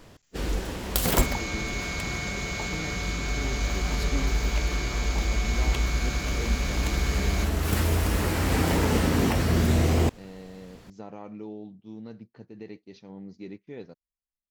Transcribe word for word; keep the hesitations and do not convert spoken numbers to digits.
Ee, zararlı olduğuna dikkat ederek yaşamamız gerekiyor ya zaten.